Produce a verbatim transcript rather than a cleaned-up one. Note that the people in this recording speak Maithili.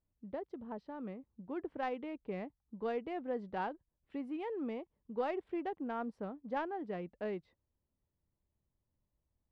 डच भाषामे गुड फ्राइडेकेँ गोएडे वृजडाग, फ्रीजियनमे गोएडफ्रीडक नामसँ जानल जाइत अछि।